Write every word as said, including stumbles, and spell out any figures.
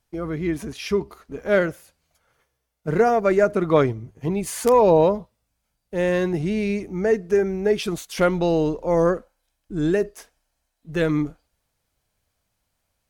over here says shook the earth. Ra vayater goyim, and he saw, and he made the nations tremble, or let them